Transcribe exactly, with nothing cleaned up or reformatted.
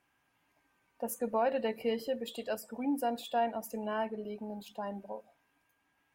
Das Gebäude der Kirche besteht aus Grünsandstein aus dem nahegelegenen Steinbruch.